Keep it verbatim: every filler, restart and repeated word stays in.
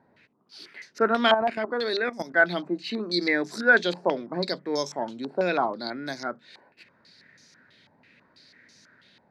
ส่วนถัดมานะครับก็จะเป็นเรื่องของการทำ phishing อีเมลเพื่อจะส่งไปให้กับตัวของ user เหล่านั้นนะครับ